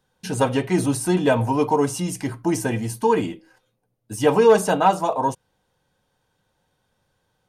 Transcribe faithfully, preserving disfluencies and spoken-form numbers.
завдяки зусиллям великоросійських писарів історії, з'явилася назва Рос...